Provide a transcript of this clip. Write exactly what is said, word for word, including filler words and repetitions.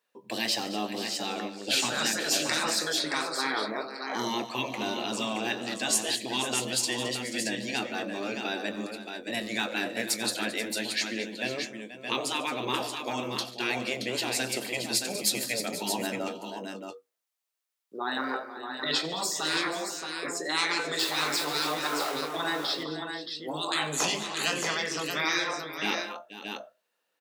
Brecher, da muss ich sagen. Das ist schon hast, hast, hast du nicht die ganze Zeit gemerkt? Ah, komplett. Also hätten die das nicht gewonnen, dann wüsste ich nicht, wie wir in der Liga bleiben wollen, weil wenn du in der Liga bleiben willst, musst du halt eben solche Spiele gewinnen. Haben sie aber gemacht und dahingehend bin ich auch sehr zufrieden. Bist du zufrieden beim Wochenende? Naja, ich muss sagen, es ärgert mich, weil es von Anfang an unentschieden, wo ein Sieg drin gewesen wäre. Ja, ja, ja.